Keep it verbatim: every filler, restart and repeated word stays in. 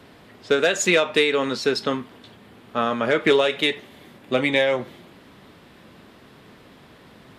So that's the update on the system. Um, I hope you like it. Let me know.